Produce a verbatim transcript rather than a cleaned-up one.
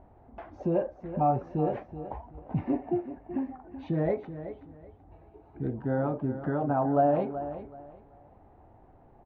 Sit. Molly, sit. Shake. Good girl, good girl. Now lay.